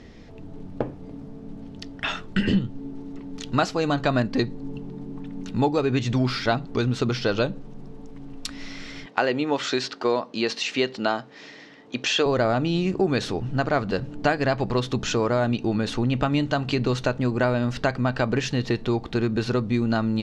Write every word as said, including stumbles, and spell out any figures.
Ma swoje mankamenty. Mogłaby być dłuższa, powiedzmy sobie szczerze. Ale mimo wszystko jest świetna i przeorała mi umysł. Naprawdę. Ta gra po prostu przeorała mi umysł. Nie pamiętam, kiedy ostatnio grałem w tak makabryczny tytuł, który by zrobił na mnie